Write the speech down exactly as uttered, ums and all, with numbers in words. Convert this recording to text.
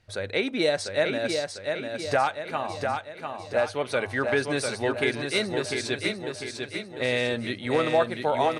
Website A B S M S dot com. That's the website. If your business is located in Mississippi and you're in the market for on